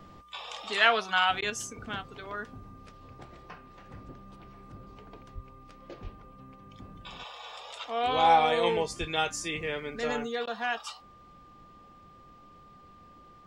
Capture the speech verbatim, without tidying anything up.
Dude, that wasn't obvious. Come out the door. Oh. Wow, I almost did not see him in time. Man in the yellow hat.